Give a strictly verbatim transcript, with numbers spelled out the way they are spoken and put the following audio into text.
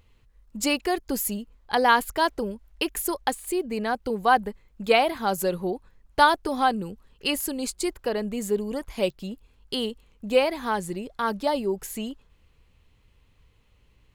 ਜੇਕਰ ਤੁਸੀਂ ਅਲਾਸਕਾ ਤੋਂ ਇਕ ਸੌ ਅੱਸੀ ਦਿਨਾਂ ਤੋਂ ਵੱਧ ਗ਼ੈਰ ਹਾਜ਼ਰ ਹੋ, ਤਾਂ ਤੁਹਾਨੂੰ ਇਹ ਸੁਨਿਸ਼ਚਿਤ ਕਰਨ ਦੀ ਜ਼ਰੂਰਤ ਹੈ ਕਿ ਇਹ ਗ਼ੈਰ ਹਾਜ਼ਰੀ ਆਗਿਆਯੋਗ ਸੀ।